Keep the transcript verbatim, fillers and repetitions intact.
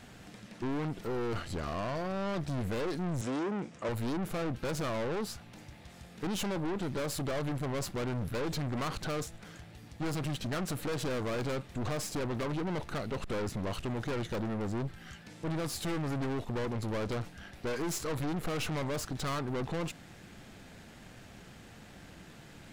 Und äh, ja, die Welten sehen auf jeden Fall besser aus. Finde ich schon mal gut, dass du da auf jeden Fall was bei den Welten gemacht hast. Hier ist natürlich die ganze Fläche erweitert. Du hast hier aber, glaube ich, immer noch... Doch, da ist ein Wachturm. Okay, habe ich gerade nicht übersehen. Und die ganzen Türme sind hier hochgebaut und so weiter. Da ist auf jeden Fall schon mal was getan über Korn.